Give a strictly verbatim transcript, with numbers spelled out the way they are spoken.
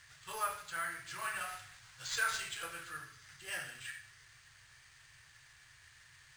pull out the target, join up, assess each other for damage,